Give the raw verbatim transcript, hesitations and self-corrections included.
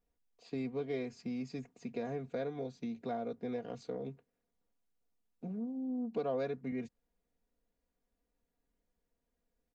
Sí, porque sí, si, si quedas enfermo, sí, claro, tienes razón. Uh, pero a ver, vivir,